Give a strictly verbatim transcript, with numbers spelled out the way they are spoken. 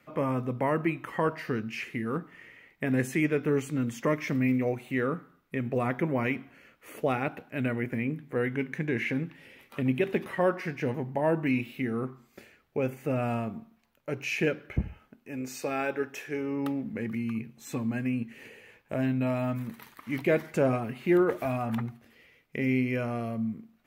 uh, the Barbie cartridge here, and I see that there's an instruction manual here in black and white, flat and everything, very good condition. And you get the cartridge of a Barbie here with uh, a chip inside or two, maybe so many. And um, you get uh, here um, a um,